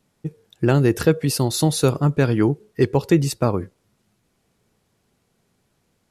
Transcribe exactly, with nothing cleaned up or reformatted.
L'un des très puissants censeurs impériaux est porté disparu.